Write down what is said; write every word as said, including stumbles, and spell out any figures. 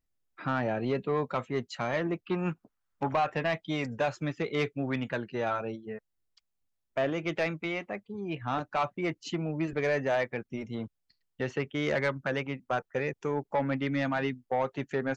हाँ यार, ये तो काफी अच्छा है, लेकिन वो बात है ना कि दस में से एक मूवी निकल के आ रही है। पहले के टाइम पे ये था कि हाँ, काफी अच्छी मूवीज वगैरह जाया करती थी। जैसे कि अगर हम पहले की बात करें तो कॉमेडी में हमारी बहुत ही फेमस